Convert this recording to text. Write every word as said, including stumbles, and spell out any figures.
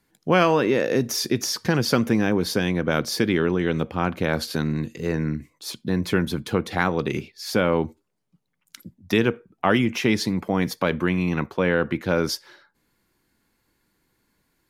Well, yeah, it's it's kind of something I was saying about City earlier in the podcast, and in in terms of totality. So, did a, are you chasing points by bringing in a player because